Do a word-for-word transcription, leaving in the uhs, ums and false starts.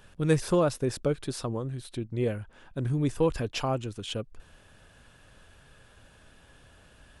When they saw us, they spoke to someone who stood near, and whom we thought had charge of the ship.